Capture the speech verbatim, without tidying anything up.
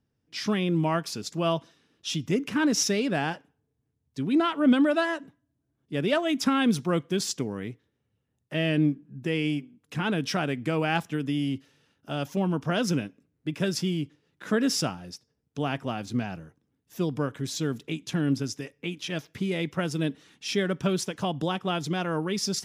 trained Marxist. Well, she did kind of say that. Do we not remember that? Yeah, the L A Times broke this story, and they kind of try to go after the uh, former president because he criticized Black Lives Matter. Phil Burke, who served eight terms as the H F P A president, shared a post that called Black Lives Matter a racist